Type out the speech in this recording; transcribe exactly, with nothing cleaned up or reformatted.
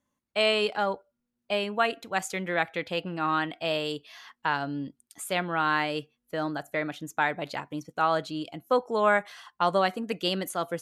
a a, a white Western director taking on a um, samurai film that's very much inspired by Japanese mythology and folklore. Although I think the game itself